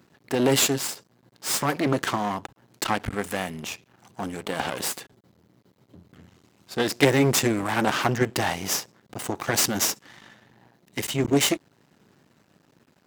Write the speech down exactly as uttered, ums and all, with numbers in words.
delicious, slightly macabre type of revenge on your dear host. So it's getting to around one hundred days before Christmas. If you wish it